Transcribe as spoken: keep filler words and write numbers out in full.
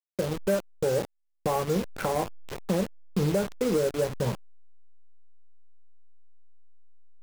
center for farming, crop, and industrial variation.